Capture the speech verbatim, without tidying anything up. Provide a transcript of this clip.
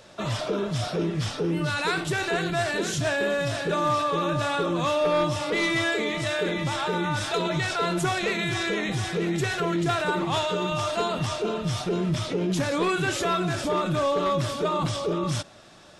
منم که دل بشه دادم امیه بردای من تویی که نور کردم آقا که روز شب به پا دفتم